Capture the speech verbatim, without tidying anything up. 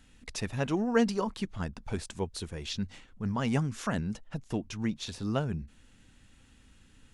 had already occupied the post of observation when my young friend had thought to reach it alone.